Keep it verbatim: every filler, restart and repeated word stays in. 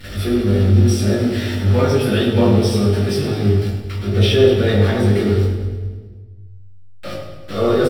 فيلم جديد السنة دي، هو لسه مش العيد برضه، بس كان اسمه ايه؟ الدشاش باين حاجة زي كده. اه يا